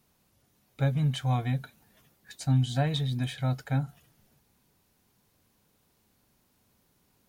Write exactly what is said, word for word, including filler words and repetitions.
"Pewien człowiek, chcąc zajrzeć do środka..."